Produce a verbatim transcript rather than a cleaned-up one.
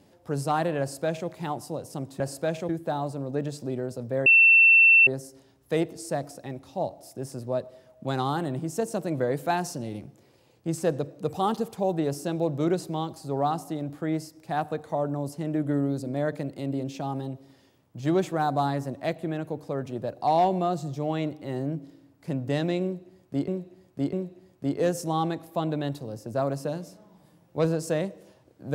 presided at a special council at some a special two thousand religious leaders of various faith, sects, and cults. This is what went on, and he said something very fascinating. He said, the, the pontiff told the assembled Buddhist monks, Zoroastrian priests, Catholic cardinals, Hindu gurus, American Indian shaman, Jewish rabbis, and ecumenical clergy that all must join in condemning the, the, the Islamic fundamentalists. Is that what it says? What does it say?